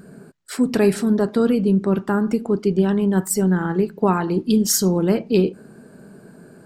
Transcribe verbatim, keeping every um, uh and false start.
Fu tra i fondatori di importanti quotidiani nazionali quali "Il Sole" e